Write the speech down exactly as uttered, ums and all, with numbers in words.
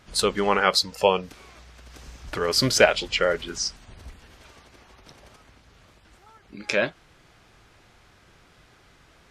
So if you want to have some fun, throw some satchel charges. Okay.